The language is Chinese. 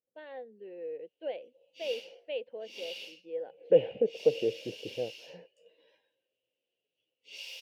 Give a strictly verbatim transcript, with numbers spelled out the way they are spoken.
伴侣对被被拖鞋袭击了，被拖鞋袭击了。